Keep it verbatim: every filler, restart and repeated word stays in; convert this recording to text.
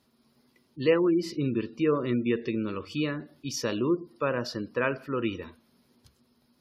Lewis invirtió en biotecnología y salud para Central Florida.